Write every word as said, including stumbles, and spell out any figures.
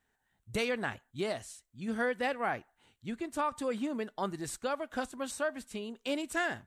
day or night. Yes, you heard that right. You can talk to a human on the Discover customer service team anytime.